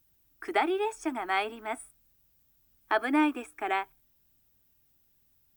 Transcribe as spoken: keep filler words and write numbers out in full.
下り列車が参ります。危ないですから